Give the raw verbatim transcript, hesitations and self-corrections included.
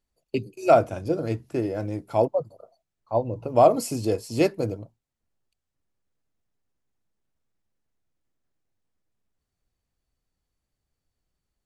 Etti zaten canım, etti. Yani kalmadı. Kalmadı. Var mı sizce? Sizce etmedi mi?